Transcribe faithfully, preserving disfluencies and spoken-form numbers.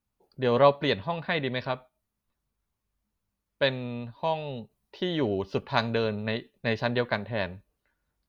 เดี๋ยวเราเปลี่ยนห้องให้ดีไหมครับ? เป็นห้องที่อยู่สุดทางเดินใน ในชั้นเดียวกันแทน